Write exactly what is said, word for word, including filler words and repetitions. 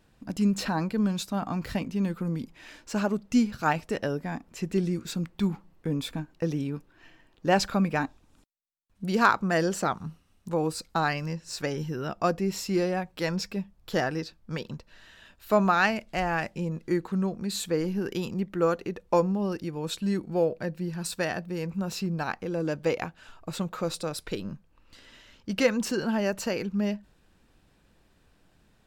og dine tankemønstre omkring din økonomi, så har du direkte adgang til det liv, som du ønsker at leve. Lad os komme i gang. Vi har dem alle sammen, vores egne svagheder, og det siger jeg ganske kærligt ment. For mig er en økonomisk svaghed egentlig blot et område i vores liv, hvor at vi har svært ved enten at sige nej eller lade være, og som koster os penge. Igennem tiden har jeg talt med